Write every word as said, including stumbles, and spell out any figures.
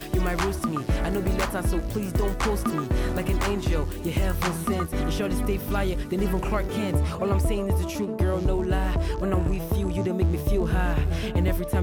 You might roast me, I know be letter, so please don't post me. Like an angel, your heaven sent. You sure to stay flyer than even Clark Kent. All I'm saying is the truth, girl, no lie. When I'm with you, you done make me feel high. And every time